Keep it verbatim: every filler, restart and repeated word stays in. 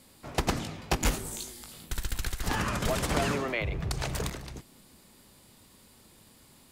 One friendly remaining.